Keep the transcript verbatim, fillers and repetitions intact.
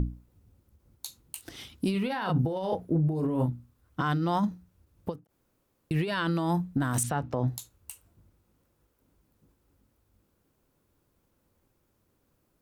iri abụọ ugboro anọ pụtara iri anọ na asatọ.